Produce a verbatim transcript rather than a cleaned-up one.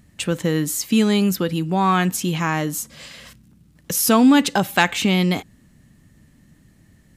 with his feelings, what he wants. He has so much affection